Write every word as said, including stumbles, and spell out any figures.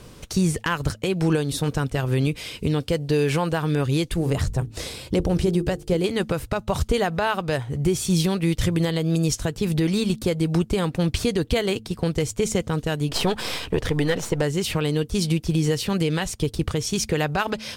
Quise, Ardres et Boulogne sont intervenus. Une enquête de gendarmerie est ouverte. Les pompiers du Pas-de-Calais ne peuvent pas porter la barbe. Décision du tribunal administratif de Lille qui a débouté un pompier de Calais qui contestait cette interdiction. Le tribunal s'est basé sur les notices d'utilisation des masques qui précisent que la barbe